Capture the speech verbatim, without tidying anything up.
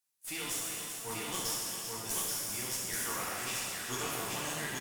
feels like, or looks, or this looks, feels, your garage, with over one hundred